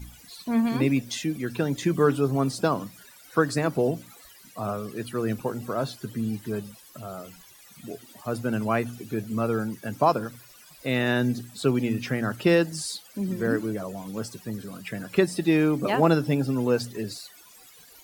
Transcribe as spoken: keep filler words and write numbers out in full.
Mm-hmm. Maybe two, you're killing two birds with one stone. For example, uh, it's really important for us to be good uh, husband and wife, a good mother and, and father. And so we need to train our kids. Mm-hmm. Very, we've got a long list of things we want to train our kids to do. But yep. one of the things on the list is